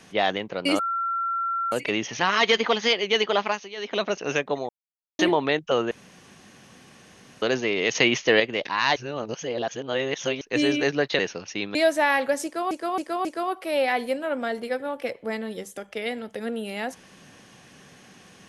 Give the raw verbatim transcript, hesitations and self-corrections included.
ya adentro, ¿no? ¿no? Que dices, ah, ya dijo la serie, ya dijo la frase, ya dijo la frase. O sea, como ese momento de de ese easter egg de, ah, no, no sé, la escena de eso, sí. es, es, es lo chévere eso, sí. Sí, o sea, algo así como, como, como, como que alguien normal diga como que, bueno, ¿y esto qué? No tengo ni ideas.